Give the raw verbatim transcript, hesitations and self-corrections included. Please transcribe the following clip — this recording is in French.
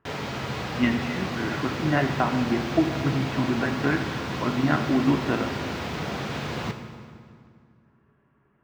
Bien sûr, le choix final parmi les propositions de battle revient aux auteurs.